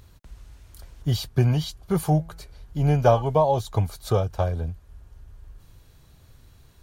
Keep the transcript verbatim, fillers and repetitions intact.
Ich bin nicht befugt, Ihnen darüber Auskunft zu erteilen.